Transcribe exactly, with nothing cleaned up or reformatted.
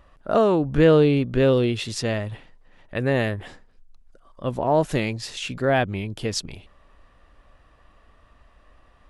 "Oh, Billy, Billy," she said. And then, of all things, she grabbed me and kissed me.